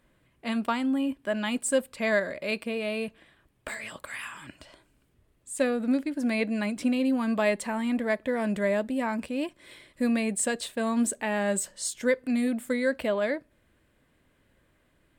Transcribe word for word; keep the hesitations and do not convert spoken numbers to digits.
And finally, the Nights of Terror, aka Burial Ground. So the movie was made in nineteen eighty-one by Italian director Andrea Bianchi, who made such films as Strip Nude for Your Killer,